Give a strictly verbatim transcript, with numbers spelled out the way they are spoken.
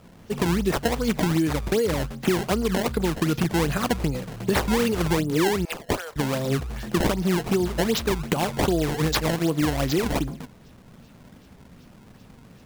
It can read the spotlight to you as a player, feels unremarkable to the people inhabiting it. This feeling of the lone nature of the world is something that feels almost like Dark Souls in its level of realization.